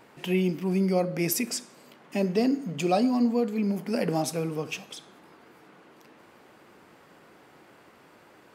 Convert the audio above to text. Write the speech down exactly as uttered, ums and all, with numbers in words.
improving your basics, and then July onward we'll move to the advanced level workshops.